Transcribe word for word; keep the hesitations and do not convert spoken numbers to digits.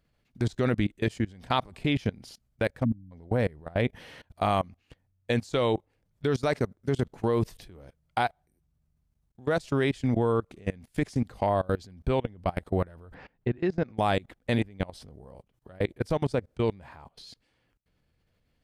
there's going to be issues and complications that come along the way, right? Um, and so there's like a there's a growth to it. I, restoration work and fixing cars and building a bike or whatever, it isn't like anything else in the world, right? It's almost like building a house.